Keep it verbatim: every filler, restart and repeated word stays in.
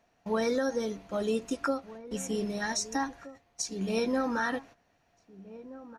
Abuelo del político y cineasta chileno Marc Maciel.